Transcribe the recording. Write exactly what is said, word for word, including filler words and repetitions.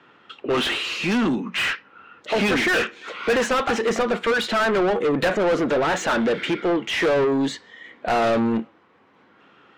was huge. Oh, huge. For sure. But it's not the, it's not the first time, it, won't, it definitely wasn't the last time that people chose um,